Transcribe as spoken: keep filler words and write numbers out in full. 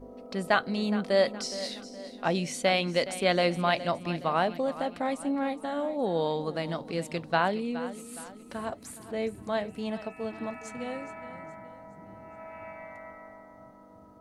Does that mean that, are you saying that C L Os might not be viable if they're pricing right now, or will they not be as good value as perhaps they might have been a couple of months ago?